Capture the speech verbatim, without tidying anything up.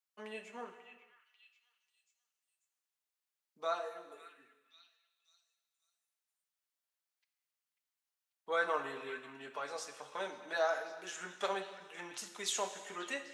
Au milieu du monde. Bah, heu, ouais, non, les les les milieux parisiens, c'est fort quand même. Mais, ah, je vais me permettre d'une petite question un peu culottée.